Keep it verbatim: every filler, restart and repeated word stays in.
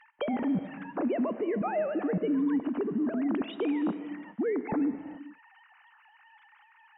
I'll give up to your bio and everything online so people can really understand where you're coming from.